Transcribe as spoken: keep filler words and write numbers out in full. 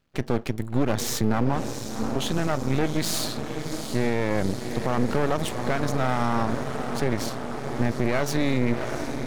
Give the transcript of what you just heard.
και, το, και την κούραση συνάμα, πώς είναι να δουλεύεις και το παραμικρό λάθος που κάνεις να, ξέρεις, να επηρεάζει